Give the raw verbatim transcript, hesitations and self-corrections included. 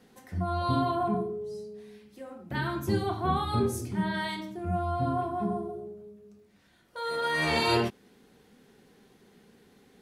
Cause you're bound to home's kind thrall.